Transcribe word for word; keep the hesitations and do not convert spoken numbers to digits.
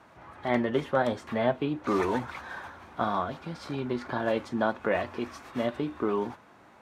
And this one is navy blue. Uh, you can see this color, it's not black, it's navy blue.